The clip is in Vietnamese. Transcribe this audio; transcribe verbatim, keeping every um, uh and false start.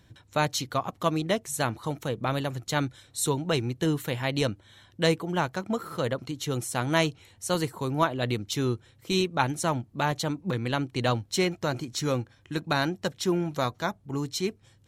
và chỉ có Upcom Index giảm không phẩy ba mươi lăm phần trăm xuống bảy mươi tư phẩy hai điểm. Đây cũng là các mức khởi động thị trường sáng nay, giao dịch khối ngoại là điểm trừ khi bán dòng ba trăm bảy mươi lăm tỷ đồng. Trên toàn thị trường, lực bán tập trung vào các blue chip